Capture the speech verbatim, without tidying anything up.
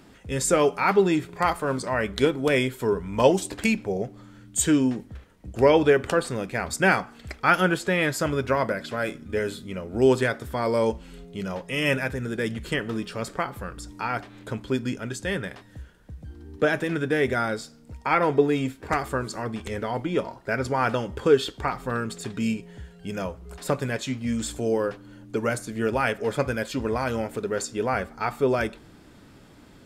And so I believe prop firms are a good way for most people to grow their personal accounts. Now, I understand some of the drawbacks, right? There's, you know, rules you have to follow, you know, and at the end of the day, you can't really trust prop firms. I completely understand that. But at the end of the day, guys, I don't believe prop firms are the end all be all. That is why I don't push prop firms to be, you know, something that you use for the rest of your life or something that you rely on for the rest of your life. I feel like